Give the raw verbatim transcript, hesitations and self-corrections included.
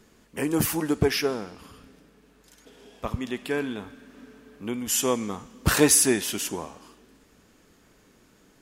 Il y a une foule de pécheurs, parmi lesquels nous nous sommes pressés ce soir.